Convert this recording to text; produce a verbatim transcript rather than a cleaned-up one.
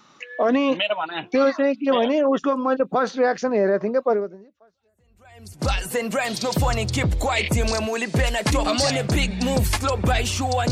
अनि त्यो चाहिँ के भने उसको मैले फर्स्ट रियाक्सन हेरेको थिएँ क्या परिवर्तन जी Buzz and rhymes, no funny, keep quiet, team when we live in a top. I'm on a big move, slow by show.